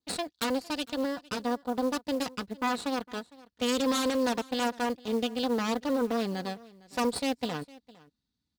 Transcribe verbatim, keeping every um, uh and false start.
അനുസരിക്കുമോ അതോ കുടുംബത്തിന്റെ അഭിഭാഷകർക്ക് തീരുമാനം നടപ്പിലാക്കാൻ എന്തെങ്കിലും മാർഗമുണ്ടോ എന്നത് സംശയത്തിലാണ്.